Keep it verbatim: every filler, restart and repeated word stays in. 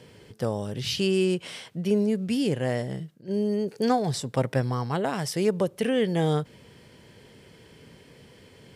ori și din iubire. Nu o supăr pe mama, las-o, e bătrână.